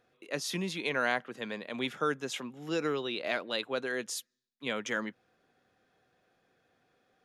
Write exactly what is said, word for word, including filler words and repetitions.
as soon as you interact with him, and, and we've heard this from literally, at, like, whether it's, you know, Jeremy